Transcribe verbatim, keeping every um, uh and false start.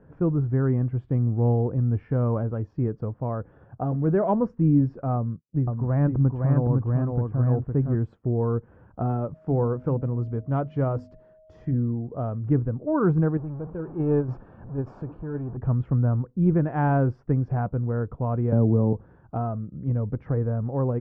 fill this very interesting role in the show as I see it so far, um, where they're almost these um, these um, grand these maternal or grand or paternal figures for uh, for Philip and Elizabeth, not just to um, give them orders and everything, but there is this security that comes from them, even as things happen where Claudia will, um, you know, betray them, or like